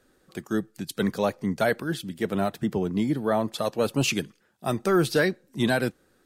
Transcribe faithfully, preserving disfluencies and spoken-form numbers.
the group that's been collecting diapers to be given out to people in need around Southwest Michigan. On Thursday, United